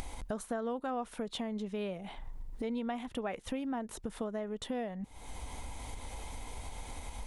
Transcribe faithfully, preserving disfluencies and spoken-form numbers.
else they'll all go off for a change of air. Then you may have to wait three months before they return.